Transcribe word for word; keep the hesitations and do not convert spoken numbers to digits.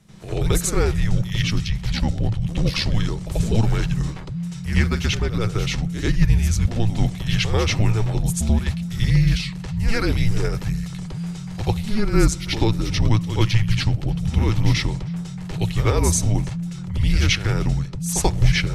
A Max Rádió és a gé té Csoport talkshow-ja a Forma egyről. Érdekes meglátások, egyéni nézőpontok és máshol nem hallott sztorik és nyereményjáték. Aki kérdez, Stadler Zsolt a gé té Csoport tulajdonosa. Aki válaszol, Méhes Károly, szakújság.